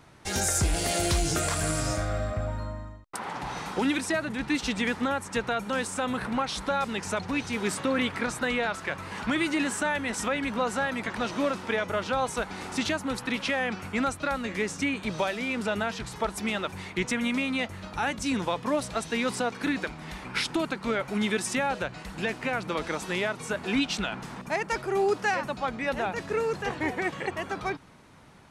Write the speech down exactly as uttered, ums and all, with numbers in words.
Универсиада две тысячи девятнадцать – это одно из самых масштабных событий в истории Красноярска. Мы видели сами, своими глазами, как наш город преображался. Сейчас мы встречаем иностранных гостей и болеем за наших спортсменов. И тем не менее, один вопрос остается открытым. Что такое универсиада для каждого красноярца лично? Это круто! Это победа! Это круто! Это победа!